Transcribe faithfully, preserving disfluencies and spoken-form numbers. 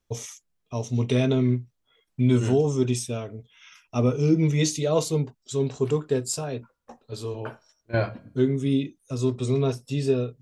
auf, auf modernem Niveau, mhm. würde ich sagen. Aber irgendwie ist die auch so ein, so ein Produkt der Zeit. Also ja. irgendwie, also besonders diese,